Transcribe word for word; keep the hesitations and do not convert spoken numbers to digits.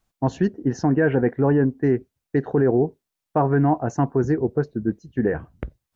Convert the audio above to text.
Ensuite, il s'engage avec l'Oriente Petrolero, parvenant à s'imposer au poste de titulaire.